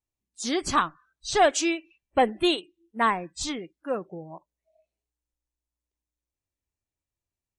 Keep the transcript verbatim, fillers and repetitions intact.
职场、社区、本地乃至各国。